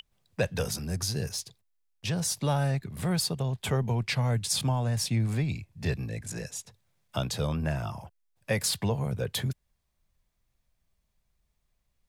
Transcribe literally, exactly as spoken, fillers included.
that doesn't exist. Just like versatile turbocharged small S U V didn't exist. Until now. Explore the two